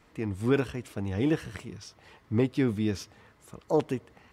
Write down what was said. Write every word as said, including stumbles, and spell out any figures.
teenwoordigheid van die Heilige Gees met jou wees vir altyd